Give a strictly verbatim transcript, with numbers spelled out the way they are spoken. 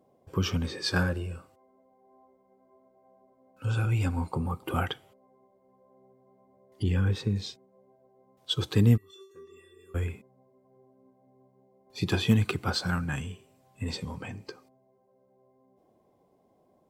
apoyo necesario. No sabíamos cómo actuar. Y a veces sostenemos hasta el día de hoy situaciones que pasaron ahí, en ese momento.